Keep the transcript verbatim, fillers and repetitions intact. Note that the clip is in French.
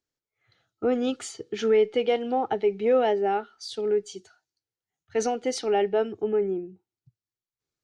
Onyx jouait également avec Biohazard sur le titre ', présenté sur l'album homonyme.